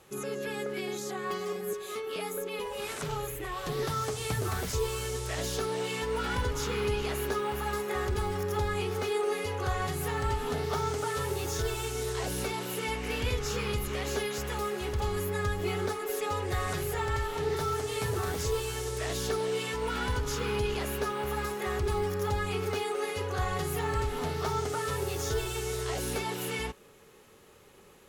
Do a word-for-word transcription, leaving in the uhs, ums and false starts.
Тебе бежать, если не поздно, но не молчи, прошу, не молчи. Я снова тону в твоих милых глазах. Мы оба ничьи, а сердце кричит. Скажи, что не поздно вернуть все назад. Но не молчи, прошу, не молчи. Я снова тону в твоих милых глазах. Мы оба ничьи, а сердце...